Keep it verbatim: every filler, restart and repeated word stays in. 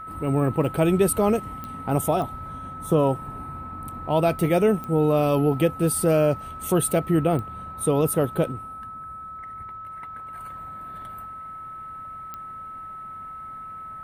and we're going to put a cutting disc on it and a file. So all that together, we'll uh, we'll get this uh, first step here done. So let's start cutting.